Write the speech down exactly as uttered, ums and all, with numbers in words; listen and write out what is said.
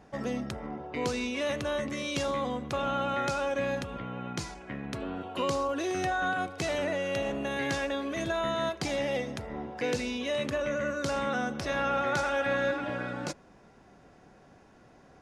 कोई है नदियों पार कोलिया के नैन मिला के करिए गल्ला चार।